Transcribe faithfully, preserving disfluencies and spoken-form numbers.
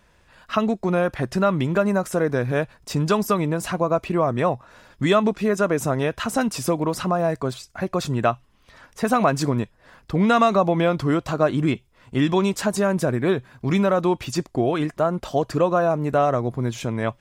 한국군의 베트남 민간인 학살에 대해 진정성 있는 사과가 필요하며 위안부 피해자 배상에 타산지석으로 삼아야 할, 것, 할 것입니다. 세상 만지고님, 동남아 가보면 도요타가 일 위, 일본이 차지한 자리를 우리나라도 비집고 일단 더 들어가야 합니다. 라고 보내주셨네요.